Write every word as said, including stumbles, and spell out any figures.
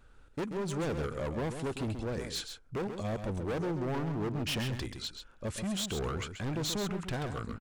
It was rather a rough-looking place, built up of weather-worn wooden shanties, a few stores, and a sort of tavern.